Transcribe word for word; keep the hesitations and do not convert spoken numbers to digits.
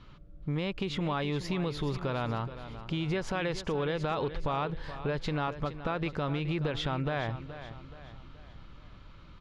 में किश मायूसी महसूस करा ना की जे साढ़े स्टोरे दा उत्पाद रचनात्मकता दी कमी गी दर्शांदा है।